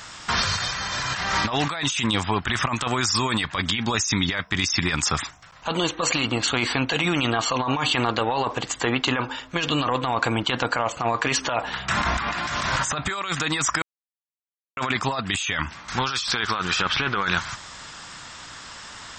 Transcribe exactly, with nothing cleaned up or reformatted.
На Луганщине в прифронтовой зоне погибла семья переселенцев. Одно из последних своих интервью Нина Соломахина давала представителям Международного комитета Красного Креста. Саперы в Донецкой области обследовали кладбище. Вы уже четыре кладбища обследовали?